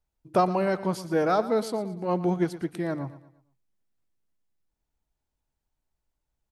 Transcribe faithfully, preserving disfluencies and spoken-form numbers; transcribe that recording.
O tamanho é considerável ou são hambúrgueres pequenos?